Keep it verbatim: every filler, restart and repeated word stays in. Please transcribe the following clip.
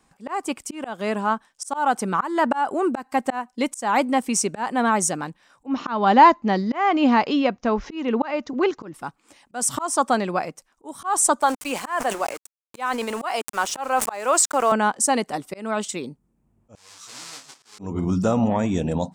أكلات كتيرة غيرها صارت معلبة ومبكتة لتساعدنا في سباقنا مع الزمن ومحاولاتنا اللانهائية بتوفير الوقت والكلفة، بس خاصة الوقت وخاصة في هذا الوقت، يعني من وقت ما شرف فيروس كورونا سنة ألفين وعشرين. ببلدان معينة